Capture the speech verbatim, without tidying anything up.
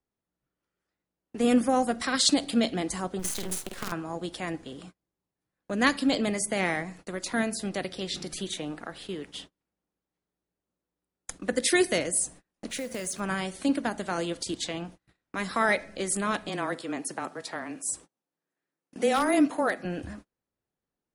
They involve a passionate commitment to helping students become all we can be. When that commitment is there, the returns from dedication to teaching are huge. But the truth is, the truth is, when I think about the value of teaching, my heart is not in arguments about returns. They are important,